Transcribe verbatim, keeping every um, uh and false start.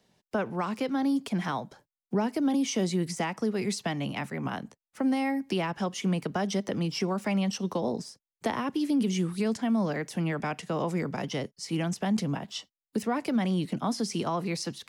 But Rocket Money can help. Rocket Money shows you exactly what you're spending every month. From there, the app helps you make a budget that meets your financial goals. The app even gives you real-time alerts when you're about to go over your budget, so you don't spend too much. With Rocket Money, you can also see all of your subscriptions